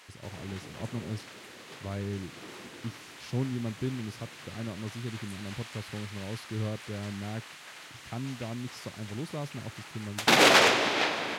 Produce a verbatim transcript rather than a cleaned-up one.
das auch alles in Ordnung ist, weil ich schon jemand bin, und das hat der eine oder andere sicherlich in einem anderen Podcast vorhin schon rausgehört, der merkt, ich kann da nicht so einfach loslassen, auch das Thema